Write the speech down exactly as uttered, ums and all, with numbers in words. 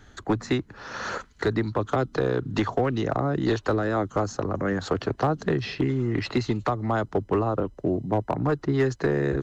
discuții, că din păcate dihonia este la ea acasă la noi în societate și știi, sintagma aia populară cu bapa mătii este